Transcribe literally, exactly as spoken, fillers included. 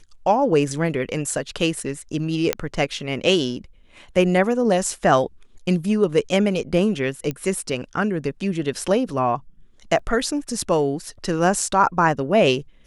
always rendered in such cases immediate protection and aid, they nevertheless felt, in view of the imminent dangers existing under the fugitive slave law, that persons disposed to thus stop by the way